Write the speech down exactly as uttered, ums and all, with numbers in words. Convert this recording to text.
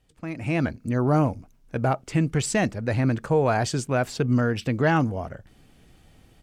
Plant Hammond near Rome. About ten percent of the Hammond coal ash is left submerged in groundwater.